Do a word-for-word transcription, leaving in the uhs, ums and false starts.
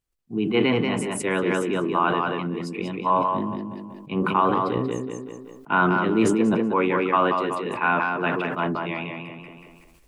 We didn't necessarily see a lot of industry involvement in colleges, um, at least in the four-year colleges that have electrical engineering.